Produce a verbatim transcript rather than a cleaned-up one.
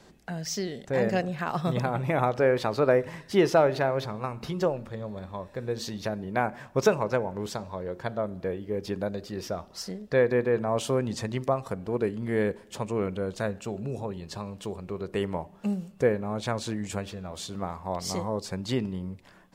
呃，是安可你好，你好，你好，对，我想说来介绍一下，我想让听众朋友们哈更认识一下你。那我正好在网络上哈有看到你的一个简单的介绍，是，对对对，然后说你曾经帮很多的音乐创作人的在做幕后演唱，做很多的 demo， 嗯，对，然后像是于传贤老师嘛哈，然后陈建宁。